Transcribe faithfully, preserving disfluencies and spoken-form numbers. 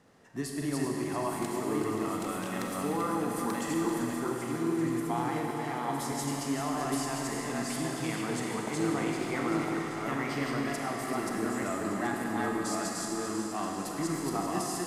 This video will be how people rated on the M four, M four two, M four three, M five, M six T L, M seven, M P cameras, or any like camera, every camera that's outfitted with the rapid mirror system. What's beautiful about this